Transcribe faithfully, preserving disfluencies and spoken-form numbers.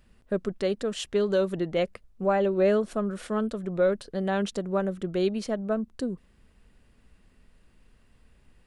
Her potatoes spilled over the deck, while a wail from the front of the boat announced that one of the babies had bumped too.